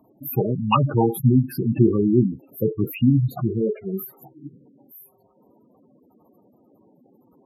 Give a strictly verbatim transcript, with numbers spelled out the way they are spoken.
So Michael sneaks into her room, but refuses to hurt her.